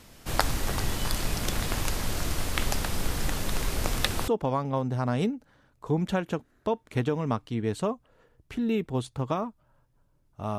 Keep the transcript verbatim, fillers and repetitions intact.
또 법안 가운데 하나인 검찰청법 개정을 막기 위해서 필리버스터가